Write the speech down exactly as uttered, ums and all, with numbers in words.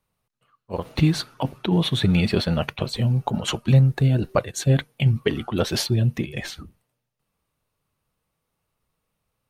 Ortiz obtuvo sus inicios en actuación como suplente al parecer en películas estudiantiles.